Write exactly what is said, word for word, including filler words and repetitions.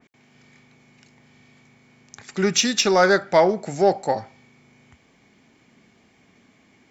включи человек паук в окко